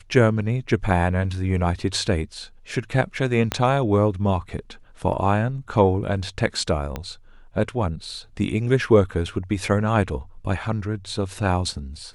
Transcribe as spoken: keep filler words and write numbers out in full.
Germany, Japan and the United States should capture the entire world market for iron, coal and textiles. At once, the English workers would be thrown idle by hundreds of thousands.